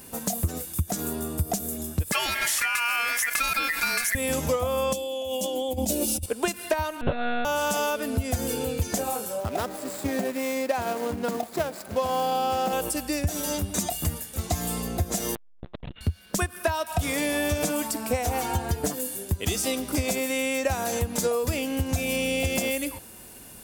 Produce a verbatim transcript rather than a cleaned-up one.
The butterflies, the butterflies still grow, but without loving you, I'm not so sure that I will know just what to do. Without you to care, it isn't clear that I am going